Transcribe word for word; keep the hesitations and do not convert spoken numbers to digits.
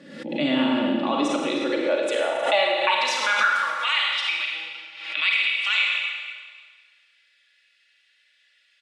And all these companies were going to go to zero. And I just remember for a while just being like, well, am I getting fired?